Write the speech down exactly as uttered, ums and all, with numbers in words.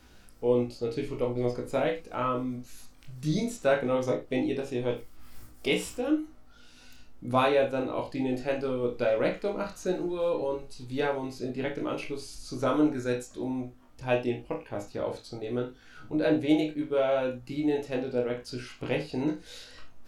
Und natürlich wurde auch ein bisschen was gezeigt. Am Dienstag, genau gesagt, wenn ihr das hier hört, gestern, war ja dann auch die Nintendo Direct um achtzehn Uhr und wir haben uns direkt im Anschluss zusammengesetzt, um halt den Podcast hier aufzunehmen und ein wenig über die Nintendo Direct zu sprechen.